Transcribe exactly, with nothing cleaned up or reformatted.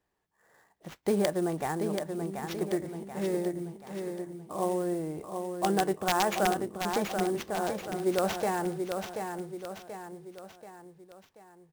at det her vil man gerne, det her vil man gerne skal dø. Øh, og, øh, og når det drejer sig om det drejer sig om mennesker, vil også gerne, vil også gerne, vil også gerne, vil også gerne, vil også gerne